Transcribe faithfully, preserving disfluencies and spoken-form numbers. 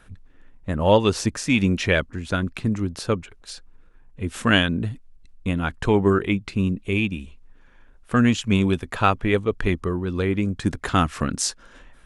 and all the succeeding chapters on kindred subjects. A friend, in October eighteen eighty, furnished me with a copy of a paper relating to the conference,